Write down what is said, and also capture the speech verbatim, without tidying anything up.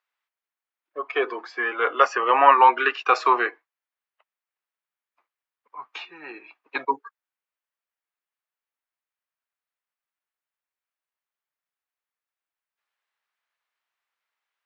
Ok, donc c'est là, c'est vraiment l'anglais qui t'a sauvé. Ok. Et donc,